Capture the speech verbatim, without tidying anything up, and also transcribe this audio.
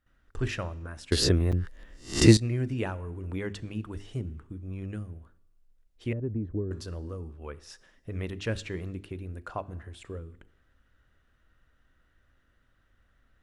Push on, Master Simeon. 'Tis near the hour when we are to meet with him whom you know. He added these words in a low voice, and made a gesture indicating the Copmanhurst road.